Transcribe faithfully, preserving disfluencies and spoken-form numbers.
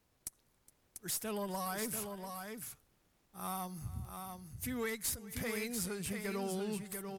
We're still alive. We're still alive. Um, um, few aches and pains as you get old.